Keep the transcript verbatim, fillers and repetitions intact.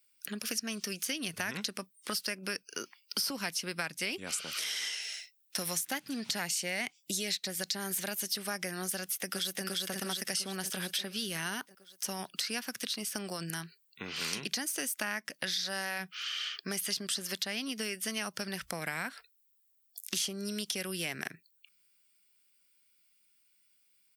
no powiedzmy intuicyjnie, tak? Mhm. Czy po prostu jakby słuchać siebie bardziej. Jasne. To w ostatnim czasie jeszcze zaczęłam zwracać uwagę, no z racji tego, że, tego, że ta tematyka się u nas trochę przewija, to czy ja faktycznie jestem głodna. Mhm. I często jest tak, że my jesteśmy przyzwyczajeni do jedzenia o pewnych porach i się nimi kierujemy.